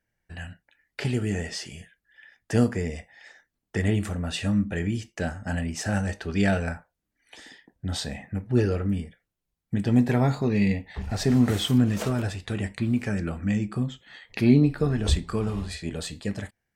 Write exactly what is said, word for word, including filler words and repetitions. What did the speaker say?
¿Qué le voy a decir? Tengo que tener información prevista, analizada, estudiada. No sé, no pude dormir. Me tomé el trabajo de hacer un resumen de todas las historias clínicas de los médicos, clínicos, de los psicólogos y de los psiquiatras